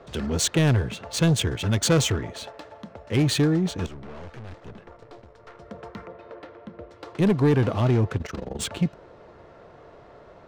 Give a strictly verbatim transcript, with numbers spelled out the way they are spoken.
And with scanners, sensors, and accessories, A-Series is well connected. Integrated audio controls keep